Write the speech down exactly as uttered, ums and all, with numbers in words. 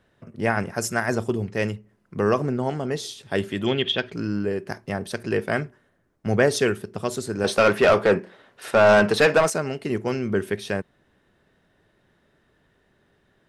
يعني حاسس ان انا عايز اخدهم تاني، بالرغم ان هم مش هيفيدوني بشكل تع- يعني بشكل فاهم مباشر في التخصص اللي هشتغل فيه او كده. فانت شايف ده مثلا ممكن يكون بيرفكشن؟